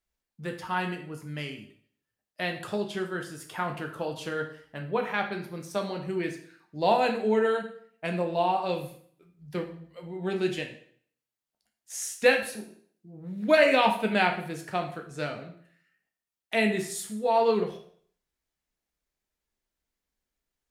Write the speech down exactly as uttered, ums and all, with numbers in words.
the time it was made, and culture versus counterculture, and what happens when someone who is law and order and the law of the religion steps way off the map of his comfort zone and is swallowed